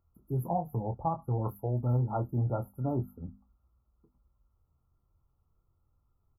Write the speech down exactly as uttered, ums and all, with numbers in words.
is also a popular full-day hiking destination.